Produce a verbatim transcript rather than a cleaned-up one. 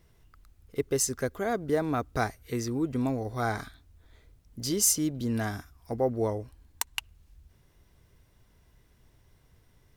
Epɛsikakorabea mapa edzi wo dwuma wɔ hɔ a G C B na ɔbɔboa wo.